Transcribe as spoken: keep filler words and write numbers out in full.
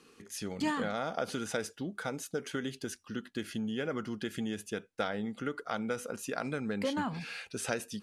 Ja. ja, also das heißt, du kannst natürlich das Glück definieren, aber du definierst ja dein Glück anders als die anderen Menschen. Genau. Das heißt, die